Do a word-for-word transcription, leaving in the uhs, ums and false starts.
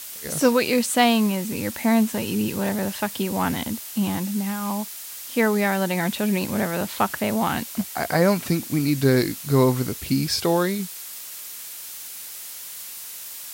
So what you're saying is that your parents let you eat whatever the fuck you wanted, and now here we are letting our children eat whatever the fuck they want. I, I don't think we need to go over the pee story.